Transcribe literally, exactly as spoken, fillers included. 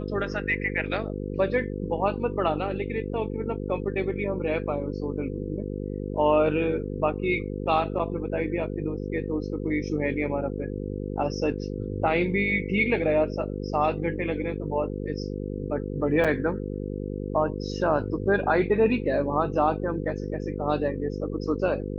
थोड़ा सा देख के करना, बजट बहुत मत बढ़ाना, लेकिन इतना हो कि मतलब कंफर्टेबली हम रह पाए उस होटल रूम में। और बाकी कार तो आपने बताई दी आपके दोस्त के, तो उसका कोई इशू है नहीं हमारा पे एज सच। टाइम भी ठीक लग रहा है यार, सा, सात घंटे लग रहे हैं तो बहुत इस बट बढ़िया एकदम। अच्छा तो फिर आइटिनरी क्या है, वहां जाके हम कैसे कैसे कहाँ जाएंगे, इसका कुछ सोचा है?